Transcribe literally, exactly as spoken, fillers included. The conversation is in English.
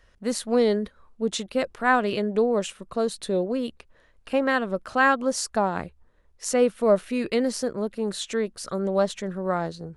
This wind, which had kept Prouty indoors for close to a week, came out of a cloudless sky, save for a few innocent-looking streaks on the western horizon.